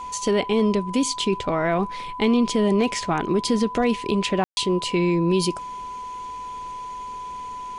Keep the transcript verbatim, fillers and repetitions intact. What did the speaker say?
to the end of this tutorial and into the next one, which is a brief introduction to music.